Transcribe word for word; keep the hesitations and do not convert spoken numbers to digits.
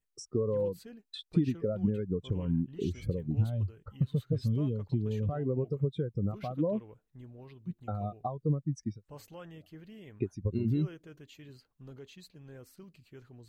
skoro štyrikrát nevedel, čo mám už robiť. Ja som videl, ty vole. Fakt, lebo to počuje, to napadlo a automaticky sa... Keď si potom...